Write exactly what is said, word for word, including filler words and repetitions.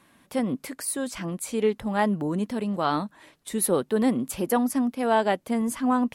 같은 특수 장치를 통한 모니터링과 주소 또는 재정 상태와 같은 상황